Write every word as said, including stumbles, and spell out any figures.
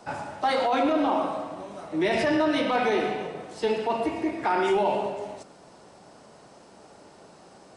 তাই অন্য मेसेननि बागै जों प्रत्येक गामियाव